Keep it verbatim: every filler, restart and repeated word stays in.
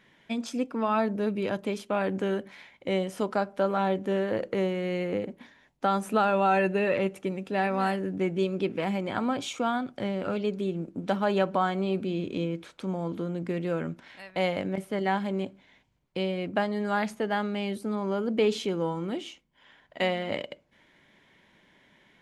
Gençlik vardı, bir ateş vardı, e, sokaktalardı, e, danslar vardı, etkinlikler Evet. vardı dediğim gibi hani ama şu an e, öyle değil. Daha yabani bir e, tutum olduğunu görüyorum. Evet. E, mesela hani e, ben üniversiteden mezun olalı beş yıl olmuş. Hı hı.